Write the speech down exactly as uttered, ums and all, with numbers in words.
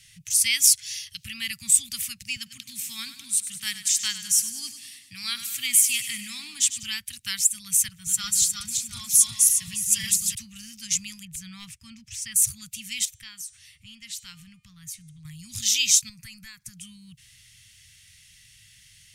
O processo, a primeira consulta foi pedida por telefone pelo secretário de Estado da Saúde. Não há referência a nome, mas poderá tratar-se de Lacerda Sá-Sá, a vinte e seis de outubro de dois mil e dezanove, quando o processo relativo a este caso ainda estava no Palácio de Belém. O registro não tem data do...